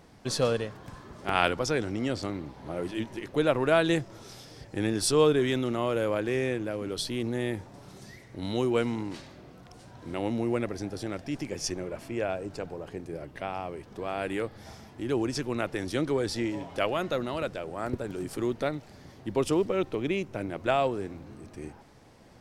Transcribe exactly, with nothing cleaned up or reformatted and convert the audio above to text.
El Sodre. Ah, lo que pasa es que los niños son maravillosos. Escuelas rurales, en el Sodre, viendo una obra de ballet, El Lago de los Cisnes, un muy buen, una muy buena presentación artística, escenografía hecha por la gente de acá, vestuario, y los gurises con una atención que voy a decir, te aguantan una hora, te aguantan, lo disfrutan, y por supuesto gritan, aplauden. Este,